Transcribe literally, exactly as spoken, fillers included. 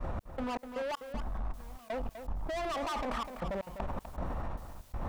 มันเรื่องเรื่องนั้นได้เป็นไทยเป็นอะไร